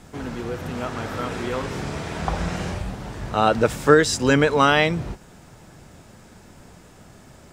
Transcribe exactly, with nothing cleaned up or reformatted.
I'm going to be lifting up my front wheels. Uh, the first limit line